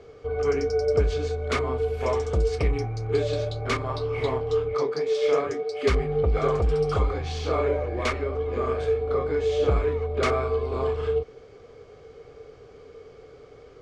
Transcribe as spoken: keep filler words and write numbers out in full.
Pretty bitches in my phone, skinny bitches in my home. Cocaine shawty, give me down. Cocaine shawty, while you're lost. Cocaine shawty, die alone.